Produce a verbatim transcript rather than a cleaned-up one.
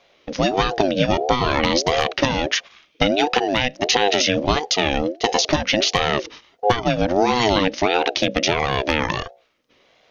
If we welcome you aboard as the head coach, then you can make the changes you want to to this coaching staff, but we would really like for you to keep a job here.